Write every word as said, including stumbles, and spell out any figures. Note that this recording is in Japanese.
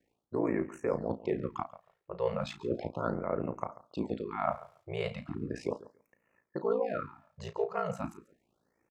どういう癖を持っているのか、どんな思考パターンがあるのかということが見えてくるんですよ。でこれは自己観察